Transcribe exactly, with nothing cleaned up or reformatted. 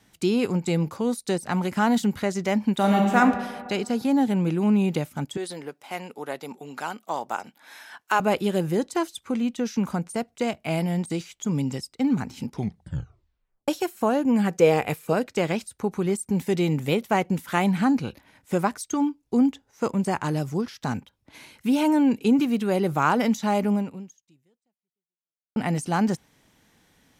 und dem Kurs des amerikanischen Präsidenten Donald Trump, der Italienerin Meloni, der Französin Le Pen oder dem Ungarn Orban. Aber ihre wirtschaftspolitischen Konzepte ähneln sich zumindest in manchen Punkten. Welche Folgen hat der Erfolg der Rechtspopulisten für den weltweiten freien Handel, für Wachstum und für unser aller Wohlstand? Wie hängen individuelle Wahlentscheidungen und die Wirtschaft eines Landes